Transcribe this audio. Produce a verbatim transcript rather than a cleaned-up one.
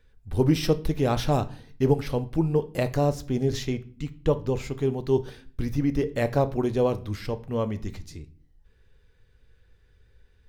ভবিষ্যৎ থেকে আসা এবং সম্পূর্ণ একা স্পেনের সেই টিকটক দর্শকের মতো পৃথিবীতে একা পড়ে যাওয়ার দুঃস্বপ্ন আমি দেখেছি।